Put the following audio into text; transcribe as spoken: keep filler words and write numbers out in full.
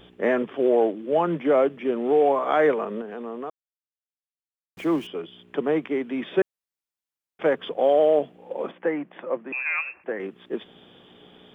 And for one judge in Rhode Island and another in Massachusetts to make a decision that affects all states of the United States, it's